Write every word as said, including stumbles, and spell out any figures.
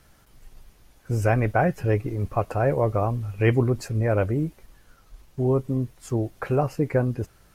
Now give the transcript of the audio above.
Seine Beiträge im Parteiorgan "Revolutionärer Weg" wurden zu Klassikern des